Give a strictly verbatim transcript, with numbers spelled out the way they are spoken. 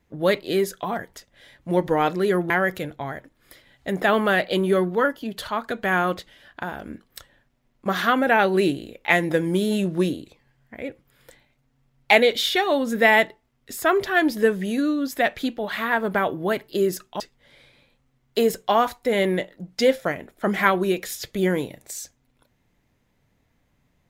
what is art? More broadly, or American art? And Thelma, in your work, you talk about um, Muhammad Ali and the me, we, right? And it shows that sometimes the views that people have about what is art is often different from how we experience.